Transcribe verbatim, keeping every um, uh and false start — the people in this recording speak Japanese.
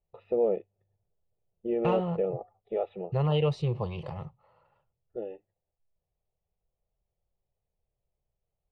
すごい有名だっあたような気がしまー、す。七色シンフォニーかな。はい。